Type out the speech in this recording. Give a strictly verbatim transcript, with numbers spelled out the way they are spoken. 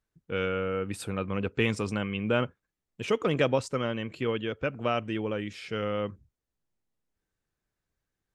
ö, viszonylatban, hogy a pénz az nem minden. És sokkal inkább azt emelném ki, hogy Pep Guardiola is ö,